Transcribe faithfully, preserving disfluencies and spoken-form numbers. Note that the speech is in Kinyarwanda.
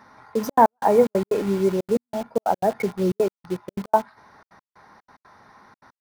uzaba ayoboye ibi birori nk'uko abateguye iki gikorwa